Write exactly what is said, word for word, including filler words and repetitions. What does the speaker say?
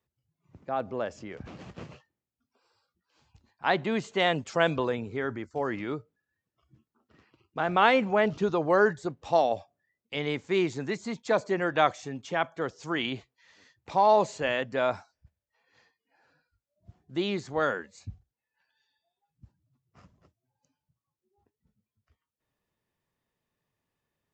God bless you. I do stand trembling here before you. My mind went to the words of Paul in Ephesians. This is just introduction, chapter three. Paul said uh, these words.